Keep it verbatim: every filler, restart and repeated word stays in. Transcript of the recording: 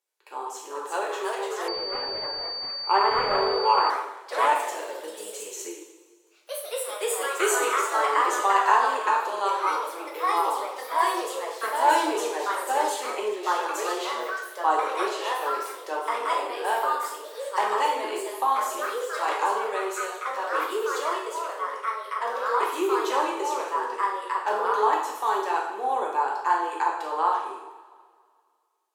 Concealed poetry. I'm Nicole Warren, Director of the D T C. This, this, this, this week's poem is by Ali Abdullah from Iran. The poem is read, the poem is read first in English translation by the British poet W A Herbert, and then in Farsi by Ali Reza Habib. If you enjoyed this recording and would like to find out more about Ali Abdullahi,